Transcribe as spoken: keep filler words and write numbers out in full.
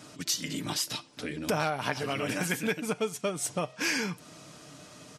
打ち入りましたというのが始まるんですね。そうそうそう。